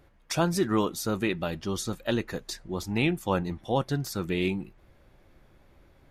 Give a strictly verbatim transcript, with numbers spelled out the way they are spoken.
Transit Road, surveyed by Joseph Ellicott, was named for an important surveying